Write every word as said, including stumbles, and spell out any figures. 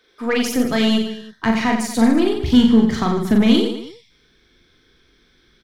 recently I've had so many people come for me